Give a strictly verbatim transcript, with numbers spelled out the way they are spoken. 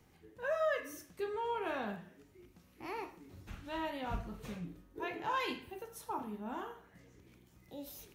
Oh, it's Gamora. Huh? Very odd looking. Oi, oi, paid o torri fo.